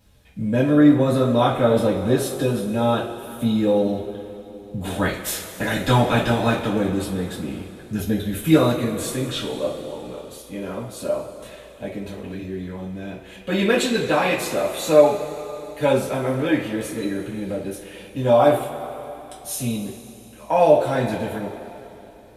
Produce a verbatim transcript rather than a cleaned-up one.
Memory was unlocked. I was like, this does not feel great. Like I don't, I don't like the way this makes me. This makes me feel like an instinctual level almost, you know. So I can totally hear you on that. But you mentioned the diet stuff, so because I'm, I'm really curious to get your opinion about this. You know, I've seen all kinds of different